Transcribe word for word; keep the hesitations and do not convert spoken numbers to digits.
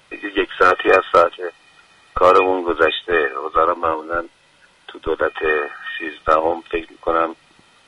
یک ساعتی از ساعت کارمون گذشته. وزارا معمولا تو دولت سیزدهم فکر میکنم